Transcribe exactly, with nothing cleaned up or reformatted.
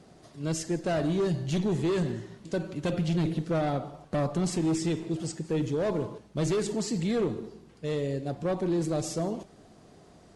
Na Secretaria de Governo, está tá pedindo aqui para transferir esse recurso para a Secretaria de Obra, mas eles conseguiram, é, na própria legislação,